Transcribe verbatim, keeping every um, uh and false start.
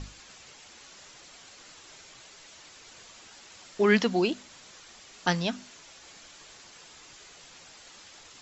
올드보이? 아니야?